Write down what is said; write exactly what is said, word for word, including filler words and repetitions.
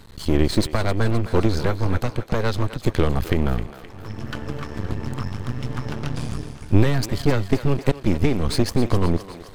Χειρίσεις παραμένουν χωρίς ρεύμα μετά το πέρασμα του κυκλώνα Αθήνα. Νέα στοιχεία δείχνουν επιδείνωση στην οικονομική